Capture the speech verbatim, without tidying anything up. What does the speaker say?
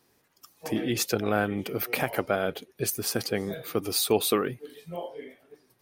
The eastern land of Kakhabad is the setting for the sorcery.